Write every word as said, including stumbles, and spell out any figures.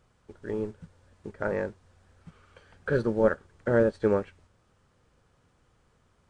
green, and cayenne. Because of the water. Alright, that's too much.